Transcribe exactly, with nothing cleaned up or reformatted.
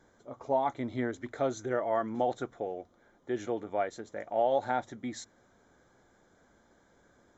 a clock in here is because there are multiple digital devices. They all have to be